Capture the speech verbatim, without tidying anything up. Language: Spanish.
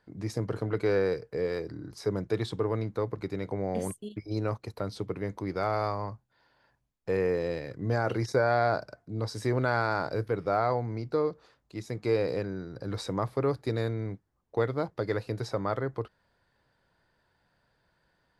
Dicen, por ejemplo, que eh, el cementerio es súper bonito porque tiene como unos Sí. pinos que están súper bien cuidados. Eh, me da risa, no sé si es una, es verdad o un mito, que dicen que en, en los semáforos tienen cuerdas para que la gente se amarre